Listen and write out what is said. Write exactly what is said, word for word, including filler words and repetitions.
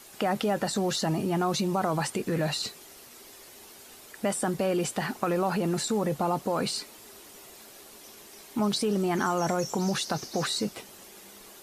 Kää kieltä suussani ja nousin varovasti ylös. Vessan peilistä oli lohjennut suuri pala pois. Mun silmien alla roikku mustat pussit.